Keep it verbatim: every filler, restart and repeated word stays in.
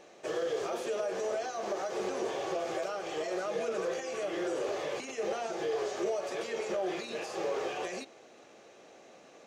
I feel like doing an album, I can do it. And, I, and I'm willing to pay him to do it. He did not want to give me no beats. And he